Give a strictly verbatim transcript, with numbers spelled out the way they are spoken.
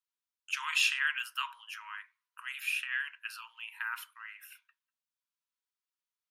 Joy shared is double joy. Grief shared is only half grief.